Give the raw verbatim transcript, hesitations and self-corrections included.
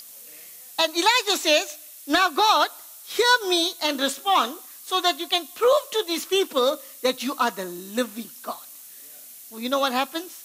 And Elijah says, now God, hear me and respond so that you can prove to these people that you are the living God. Well, you know what happens?